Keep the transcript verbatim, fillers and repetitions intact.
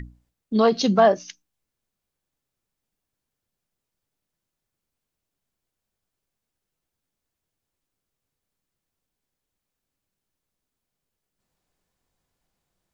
Noite Bus.